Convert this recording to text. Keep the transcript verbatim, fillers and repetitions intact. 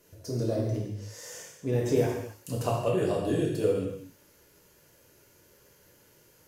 ett underläge till vinna i tre. Och tappade ju, hade ju utöver